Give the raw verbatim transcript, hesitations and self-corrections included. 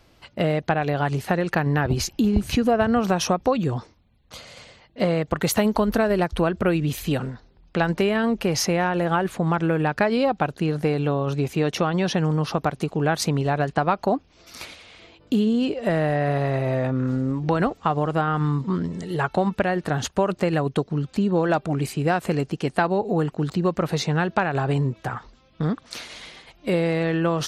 eh, para legalizar el cannabis y Ciudadanos da su apoyo eh, porque está en contra de la actual prohibición. Plantean que sea legal fumarlo en la calle a partir de los dieciocho años en un uso particular similar al tabaco. Y, eh, bueno, abordan la compra, el transporte, el autocultivo, la publicidad, el etiquetado o el cultivo profesional para la venta. ¿Mm? Eh, los